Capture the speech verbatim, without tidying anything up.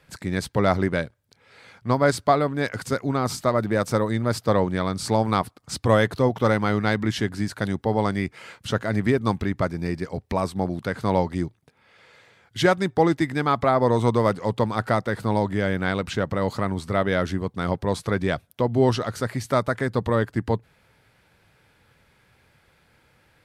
nespoľahlivé. Nové spaľovne chce u nás stavať viacero investorov, nielen Slovnaft. Z projektov, ktoré majú najbližšie k získaniu povolení, však ani v jednom prípade nejde o plazmovú technológiu. Žiadny politik nemá právo rozhodovať o tom, aká technológia je najlepšia pre ochranu zdravia a životného prostredia. To bôž, ak sa chystá takéto projekty pod...